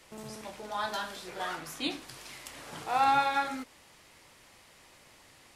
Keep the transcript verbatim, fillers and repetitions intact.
Smo po mojem danes že zbrani vsi. Um,